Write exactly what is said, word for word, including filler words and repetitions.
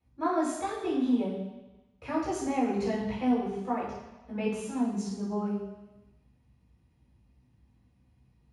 Mamma's standing here." Countess Mary turned pale with fright and made signs to the boy.